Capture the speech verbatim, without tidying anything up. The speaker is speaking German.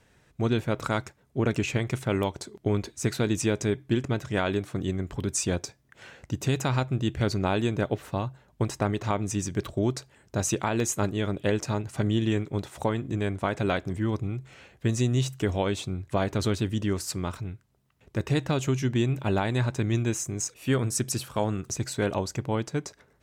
Modelvertrag oder Geschenke verlockt und sexualisierte Bildmaterialien von ihnen produziert. Die Täter hatten die Personalien der Opfer und damit haben sie sie bedroht, dass sie alles an ihren Eltern, Familien und Freundinnen weiterleiten würden, wenn sie nicht gehorchen, weiter solche Videos zu machen. Der Täter Jo Ju-bin alleine hatte mindestens vierundsiebzig Frauen sexuell ausgebeutet.